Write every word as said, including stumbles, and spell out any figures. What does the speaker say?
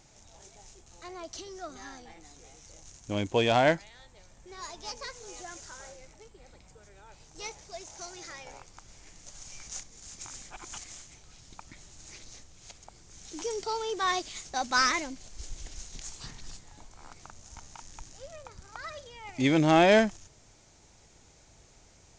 And I can go higher. You want me to pull you higher? No, I guess I can jump higher. Yes, please pull me higher. You can pull me by the bottom. Even higher? Even higher?